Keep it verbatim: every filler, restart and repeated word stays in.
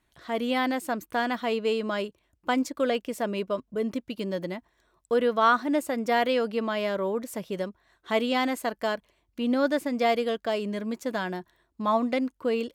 ഹരിയാന സംസ്ഥാന ഹൈവേയുമായി പഞ്ച്കുളയ്ക്ക് സമീപം ബന്ധിപ്പിക്കുന്നതിന് ഒരു വാഹനസഞ്ചാരയോഗ്യമായ റോഡ് സഹിതം ഹരിയാന സർക്കാർ വിനോദസഞ്ചാരികൾക്കായി നിർമ്മിച്ചതാണ് മൗണ്ടൻ ക്വയിൽ